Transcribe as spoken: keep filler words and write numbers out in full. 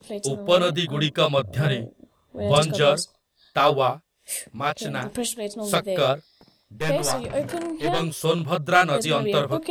ଉପନଦୀ ଗୁଡ଼ିକ ମଧ୍ୟରେ ବଞ୍ଜର, ତାୱା, ମାଚନା, ସକ୍କର, ଡେନୱା ଏବଂ ସୋନଭଦ୍ରା ନଦୀ ଅନ୍ତର୍ଭୁକ୍ତ।